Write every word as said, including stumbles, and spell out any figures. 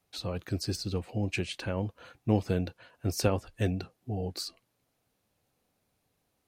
side consisted of Hornchurch Town, North End and South End wards.